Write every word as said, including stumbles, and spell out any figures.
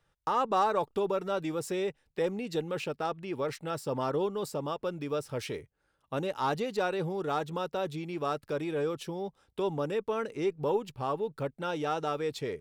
આ બાર ઓક્ટોબરના દિવસે તેમની જન્મ શતાબ્દી વર્ષના સમારોહનો સમાપન દિવસ હશે અને આજે જ્યારે હું રાજમાતા જીની વાત કરી રહ્યો છું તો મને પણ એક બહુ જ ભાવુક ઘટના યાદ આવે છે.